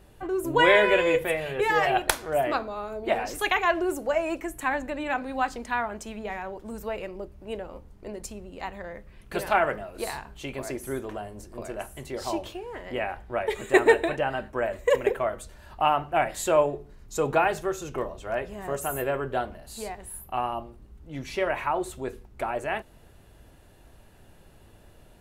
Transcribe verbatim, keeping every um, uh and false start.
lose weight. We're gonna be famous. Yeah, yeah. You know, right. My mom. Yeah, know, she's like, I gotta lose weight because Tyra's gonna. You know, I'm gonna be watching Tyra on T V. I gotta lose weight and look, you know, in the T V at her. Because Tyra knows. Yeah. She can see through the lens into the into your home. She can. Yeah, right. Put down that put down that bread. Too many carbs. Um, all right. So so guys versus girls, right? Yes. First time they've ever done this. Yes. Um, you share a house with guys at.